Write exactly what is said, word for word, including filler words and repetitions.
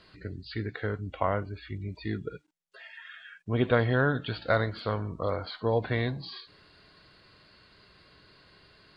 You can see the code in pods if you need to, but when we get down here, just adding some uh, scroll panes.